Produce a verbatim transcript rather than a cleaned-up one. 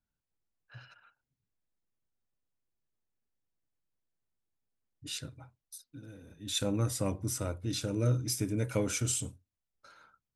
İnşallah. Ee, İnşallah sağlıklı saatte, inşallah istediğine kavuşursun.